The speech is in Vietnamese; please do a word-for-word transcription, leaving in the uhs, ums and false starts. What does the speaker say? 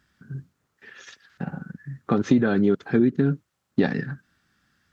À, consider nhiều thứ chứ. Dạ, dạ.